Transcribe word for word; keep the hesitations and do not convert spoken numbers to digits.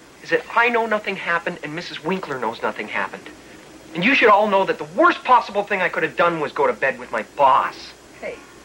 is that I know nothing happened and Missus Winkler knows nothing happened. And you should all know that the worst possible thing I could have done was go to bed with my boss. Hey,